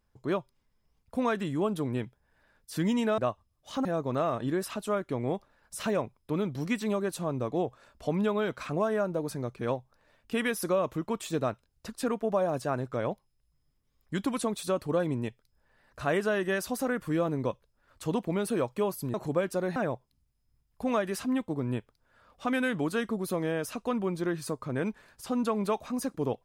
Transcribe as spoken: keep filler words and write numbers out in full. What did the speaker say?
고요. 콩아이디 유원종님, 증인이나 환해하거나 이를 사주할 경우 사형 또는 무기징역에 처한다고 법령을 강화해야 한다고 생각해요. 케이비에스가 불꽃취재단 특채로 뽑아야 하지 않을까요? 유튜브 청취자 도라이미님, 가해자에게 서사를 부여하는 것 저도 보면서 역겨웠습니다. 고발자를 해요. 콩아이디 삼육구구님, 화면을 모자이크 구성해 사건 본질을 희석하는 선정적 황색 보도